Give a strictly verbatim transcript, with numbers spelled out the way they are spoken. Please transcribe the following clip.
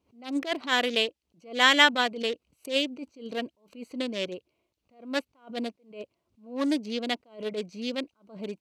നംഗർഹാറിലെ ജലാലാബാദിലെ save the children ഓഫീസിനു നേരെ ധർമ്മസ്ഥാപനത്തിന്റെ മൂന്ന് ജീവനക്കാരുടെ ജീവൻ അപഹരിച്ച